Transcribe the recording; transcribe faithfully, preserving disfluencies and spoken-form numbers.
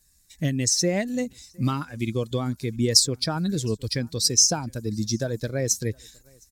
N S L, ma vi ricordo anche B S O Channel sull'ottocentosessanta del digitale terrestre